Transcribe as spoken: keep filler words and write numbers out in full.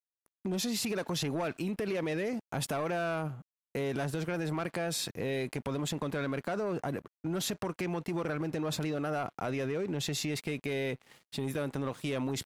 no sé si sigue la cosa igual. Intel y A M D, hasta ahora eh, las dos grandes marcas eh, que podemos encontrar en el mercado. No sé por qué motivo realmente no ha salido nada a día de hoy. No sé si es que, que se necesita una tecnología muy,